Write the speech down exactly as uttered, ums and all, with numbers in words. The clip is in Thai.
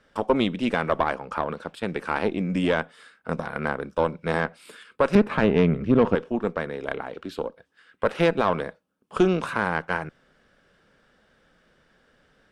เขาก็มีวิธีการระบายของเขานะครับเช่นไปขายให้อินเดียต่างๆนานาเป็นต้นนะฮะประเทศไทยเองอย่างที่เราเคยพูดกันไปในหลายๆเอพิโซดประเทศเราเนี่ยพึ่งพาการ